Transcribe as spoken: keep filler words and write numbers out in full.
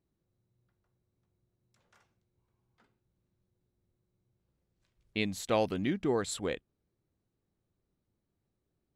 Install the new door switch.